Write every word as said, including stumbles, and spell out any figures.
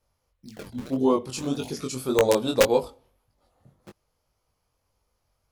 Du coup, D'accord. euh, peux-tu me dire qu'est-ce que tu fais dans la vie d'abord?